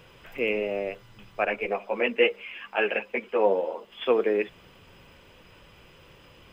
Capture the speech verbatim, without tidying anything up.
eh, para que nos comente al respecto sobre